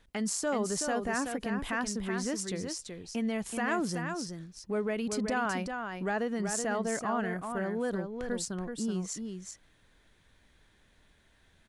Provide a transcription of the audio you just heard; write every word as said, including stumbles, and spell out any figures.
And so and the so South, the African, South African passive, passive resistors, resistors, in their thousands, in their thousands were ready, were to, ready die, to die rather than rather sell, than their, sell honor their honor for a little, for a little personal, personal ease. ease.